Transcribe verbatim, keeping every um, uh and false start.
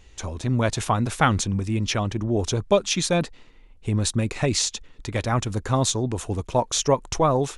told him where to find the fountain with the enchanted water, but she said he must make haste to get out of the castle before the clock struck twelve.